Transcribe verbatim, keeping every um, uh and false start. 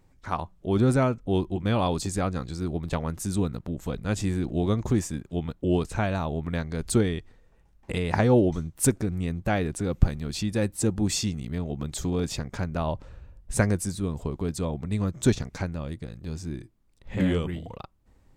好，我就是要我我没有啦，我其实要讲就是我们讲完制作人的部分，那其实我跟 Chris 我们我猜啦，我们两个最诶、欸、还有我们这个年代的这个朋友，其实在这部戏里面，我们除了想看到三个制作人回归之外，我们另外最想看到一个人就是绿恶魔啦。